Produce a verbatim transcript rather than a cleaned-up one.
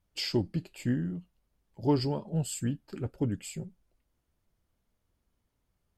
Shaw Pictures rejoint ensuite la production.